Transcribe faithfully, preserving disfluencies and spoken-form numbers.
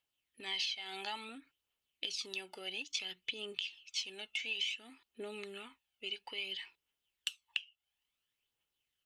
nashangamu ekinyogori kya pink kiine otwisho n'omunwa birikwera.